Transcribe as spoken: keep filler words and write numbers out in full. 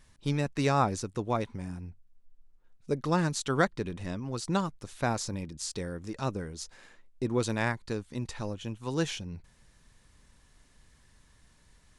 he met the eyes of the white man. The glance directed at him was not the fascinated stare of the others. It was an act of intelligent volition.